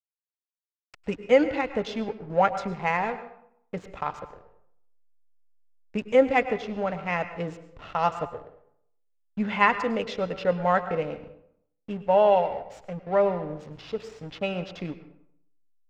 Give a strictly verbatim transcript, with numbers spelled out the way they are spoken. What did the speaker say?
The impact that you want to have is possible. The impact that you want to have is possible. You have to make sure that your marketing evolves and grows and shifts and changes to